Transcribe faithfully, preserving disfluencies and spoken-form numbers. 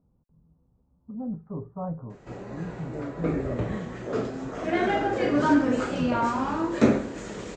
menstrual cycle. 그램을 끝이 무단 돌릴게요.